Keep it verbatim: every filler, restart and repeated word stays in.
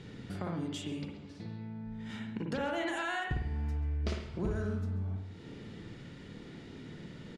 from your cheeks. Darling, I will